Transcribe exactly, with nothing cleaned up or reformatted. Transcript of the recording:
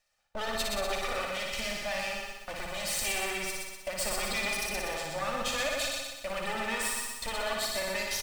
launching a week or a new campaign, like a new series. And so we do this together as one church, and we're doing this to launch the next